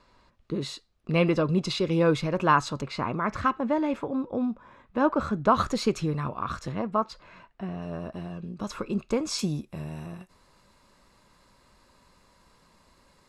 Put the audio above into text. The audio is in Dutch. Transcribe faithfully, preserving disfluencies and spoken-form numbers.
Dus neem dit ook niet te serieus, hè, dat laatste wat ik zei. Maar het gaat me wel even om, om welke gedachte zit hier nou achter? Hè? Wat, uh, uh, wat voor intentie uh,